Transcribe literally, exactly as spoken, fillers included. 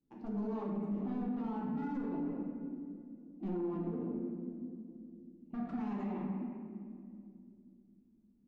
to the Lord to have God heal them. And what did? He cried out.